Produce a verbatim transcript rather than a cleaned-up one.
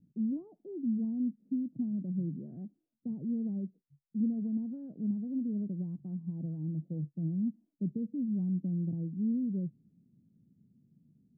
what is one key point of behavior that you're like, you know, we're never, we're never going to be able to wrap our head around the whole thing, but this is one thing that I really wish